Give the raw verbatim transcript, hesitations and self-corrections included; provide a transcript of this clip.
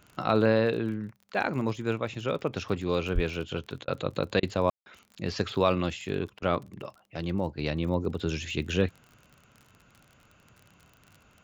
Ale tak, no możliwe, że właśnie, że o to też chodziło, że wiesz, że, że ta, ta, ta, ta cała seksualność, która, no ja nie mogę, ja nie mogę, bo to jest rzeczywiście grzech.